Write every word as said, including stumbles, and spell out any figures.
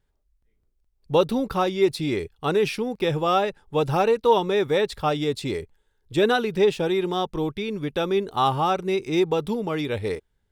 બધું ખાઈએ છીએ અને શું કહેવાય વધારે તો અમે વેજ ખાઈએ છીએ જેના લીધે શરીરમાં પ્રોટિન વિટામિન આહાર ને એ બધું મળી રહે.